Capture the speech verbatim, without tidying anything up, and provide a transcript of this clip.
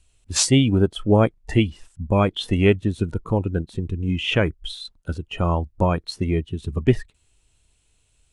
The sea with its white teeth bites the edges of the continents into new shapes as a child bites the edges of a biscuit.